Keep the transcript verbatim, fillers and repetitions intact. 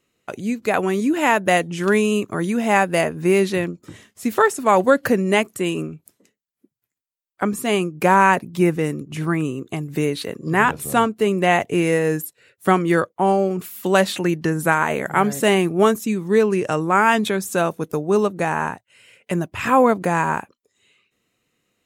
you've got, when you have that dream or you have that vision, see, first of all, we're connecting, I'm saying God-given dream and vision, not That's something right. that is from your own fleshly desire. Right. I'm saying once you really aligned yourself with the will of God and the power of God,